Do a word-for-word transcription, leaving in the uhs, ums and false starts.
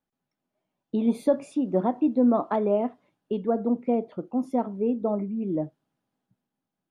Il s'oxyde rapidement à l'air et doit donc être conservé dans l'huile.